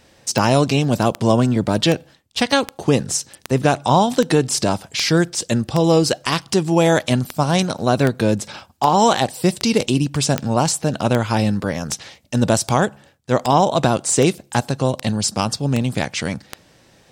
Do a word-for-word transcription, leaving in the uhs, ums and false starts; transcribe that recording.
Style game without blowing your budget? Check out Quince. They've got all the good stuff, shirts and polos, activewear, and fine leather goods, all at fifty to eighty percent less than other high-end brands. And the best part? They're all about safe, ethical, and responsible manufacturing.